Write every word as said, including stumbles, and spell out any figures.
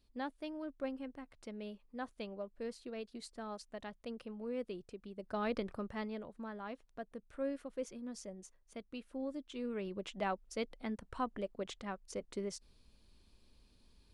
Nothing will bring him back to me, nothing will persuade you stars that I think him worthy to be the guide and companion of my life, but the proof of his innocence, set before the jury which doubts it, and the public which doubts it to this